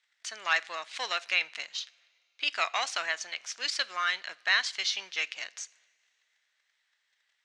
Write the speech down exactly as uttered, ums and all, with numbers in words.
and live well full of game fish. Pico also has an exclusive line of bass fishing jig heads.